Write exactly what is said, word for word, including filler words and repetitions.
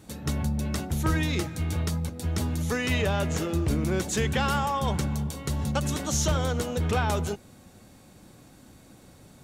Free, free as a lunatic owl. That's what the sun and the clouds and